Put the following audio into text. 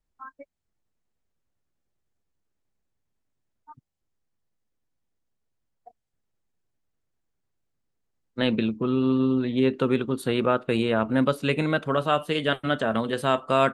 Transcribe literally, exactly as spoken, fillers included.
नहीं, बिल्कुल, ये तो बिल्कुल सही बात कही है आपने। बस लेकिन मैं थोड़ा सा आपसे ये जानना चाह रहा हूँ, जैसा आपका